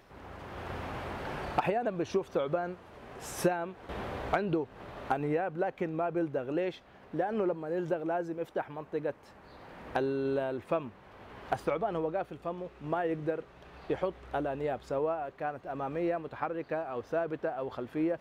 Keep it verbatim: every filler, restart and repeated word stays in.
احيانا بنشوف ثعبان سام عنده انياب لكن ما بيلدغ. ليش؟ لانه لما يلدغ لازم يفتح منطقه الفم. الثعبان هو قافل فمه ما يقدر يحط الانياب، سواء كانت اماميه متحركه او ثابته او خلفيه.